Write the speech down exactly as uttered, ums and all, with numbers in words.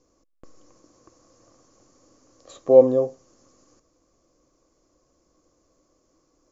вспомнил